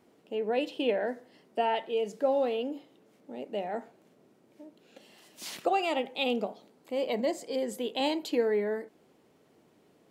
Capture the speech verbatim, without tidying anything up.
okay, right here, that is going, right there, going at an angle, okay, and this is the anterior